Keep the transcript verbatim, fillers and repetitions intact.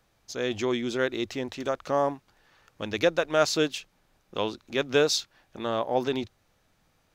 say Joe user at A T and T dot com. When they get that message, they'll get this, and uh, all they need